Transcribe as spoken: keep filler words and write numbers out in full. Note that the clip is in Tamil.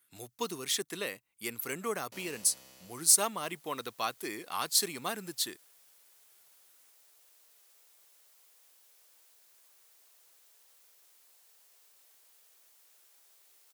முப்பது வருஷத்துல என் ஃப்ரெண்டோட அப்பியரன்ஸ் முழுசா மாறிப்போனத பாத்து ஆச்சரியமா இருந்துச்சு.